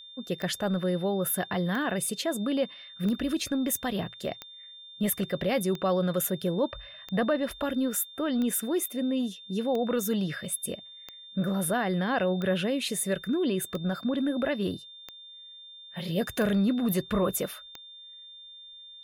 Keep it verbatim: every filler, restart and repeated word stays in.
Руки, каштановые волосы Аль-Наара сейчас были в непривычном беспорядке. Несколько прядей упало на высокий лоб, добавив парню столь несвойственной его образу лихости. Глаза Аль-Наара угрожающе сверкнули из-под нахмуренных бровей. «Ректор не будет против».